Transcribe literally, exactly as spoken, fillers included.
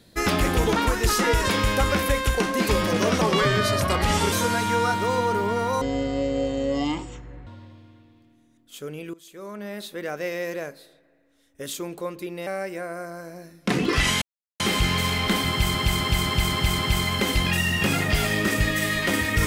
Que todo puede ser tan perfecto contigo, todo lo es, hasta mi persona yo adoro. Son ilusiones verdaderas, es un continente.